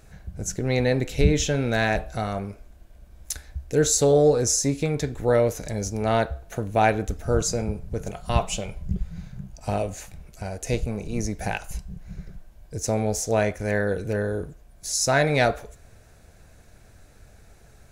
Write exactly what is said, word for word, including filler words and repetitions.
It's giving me an indication that um, their soul is seeking to growth and has not provided the person with an option of uh, taking the easy path. It's almost like they're they're signing up